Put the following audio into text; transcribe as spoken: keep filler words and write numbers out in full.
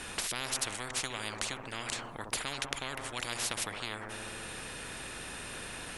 Fast to virtue I impute not, or count part of what I suffer here.